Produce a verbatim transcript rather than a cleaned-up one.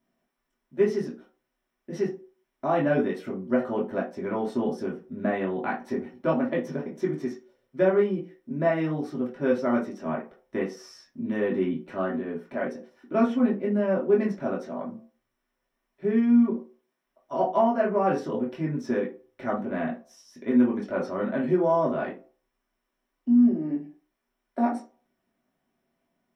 This is, this is, I know this from record collecting and all sorts of male active dominated activities. Very male sort of personality type, this nerdy kind of character. But I was just wondering, in the women's peloton, who are, are there riders sort of akin to Campanets in the women's peloton, and, and who are they? Hmm, that's